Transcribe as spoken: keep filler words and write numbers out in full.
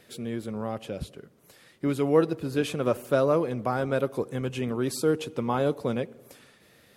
News in Rochester. He was awarded the position of a fellow in biomedical imaging research at the Mayo Clinic.